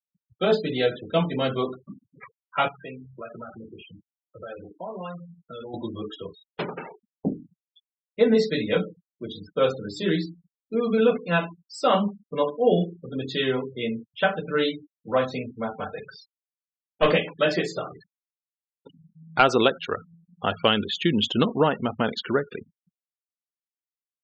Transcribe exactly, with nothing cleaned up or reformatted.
First video to accompany my book, Have Think Like a Mathematician, available online and at all good bookstores. In this video, which is the first of the series, we will be looking at some, but not all, of the material in Chapter three, Writing Mathematics. Okay, let's get started. As a lecturer, I find that students do not write mathematics correctly.